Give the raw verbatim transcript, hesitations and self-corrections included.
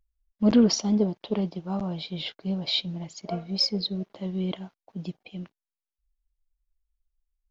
Muri rusange abaturage babajijwe bashimira serivisi z'ubutabera ku gipimo